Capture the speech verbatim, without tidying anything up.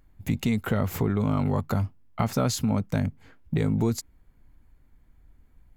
Pikin crab follow am waka. After small time, dem both